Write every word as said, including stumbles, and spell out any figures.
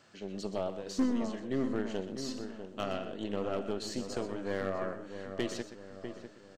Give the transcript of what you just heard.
versions of all this. Mm-hmm. These are new versions. Uh, you know, those seats over there are basic. basic